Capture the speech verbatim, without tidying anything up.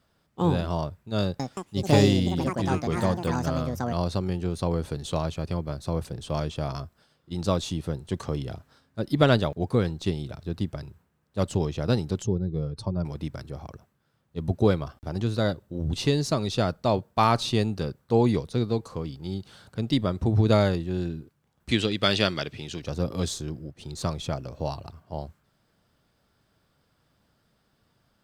对不对哈？那你可以比如说轨道灯啊，然后上面就稍微粉刷一下，天花板稍微粉刷一下，营造气氛就可以啊。那一般来讲，我个人建议啦，就地板要做一下，但你就做那个超耐磨地板就好了，也不贵嘛，反正就是大概五千上下到八千的都有，这个都可以。你可能地板铺铺大概就是，譬如说一般现在买的坪数，假设二十五坪上下的话啦，哦。